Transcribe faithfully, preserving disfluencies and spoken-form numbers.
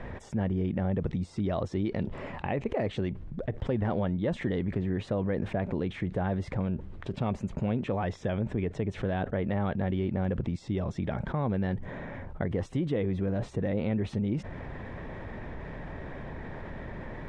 It's ninety-eight point nine W C L Z, and I think I actually I played that one yesterday because we were celebrating the fact that Lake Street Dive is coming to Thompson's Point July seventh. We get tickets for that right now at ninety-eight point nine W C L Z dot com, and then our guest D J who's with us today, Anderson East.